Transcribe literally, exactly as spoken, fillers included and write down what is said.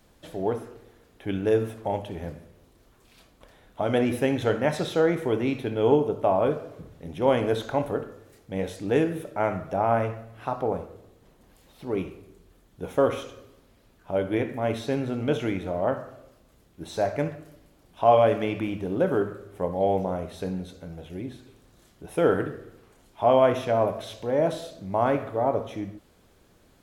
forth to live unto him. How many things are necessary for thee to know that thou, enjoying this comfort, mayest live and die happily? Three. The first, how great my sins and miseries are. The second, how I may be delivered from all my sins and miseries. The third, how I shall express my gratitude